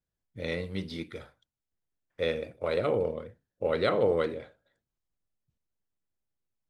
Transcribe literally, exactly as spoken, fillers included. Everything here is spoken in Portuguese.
É, me diga. É, olha, olha. Olha, olha.